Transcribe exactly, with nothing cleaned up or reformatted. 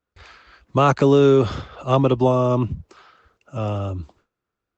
Makalu, Amida Blom, um,